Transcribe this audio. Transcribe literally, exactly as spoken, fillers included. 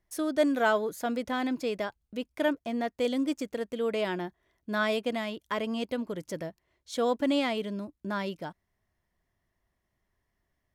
സൂദൻ റാവു സംവിധാനം ചെയ്ത വിക്രം എന്ന തെലുങ്ക് ചിത്രത്തിലൂടെയാണ് നായകനായി അരങ്ങേറ്റം കുറിച്ചത്, ശോഭനയായിരുന്നു നായിക.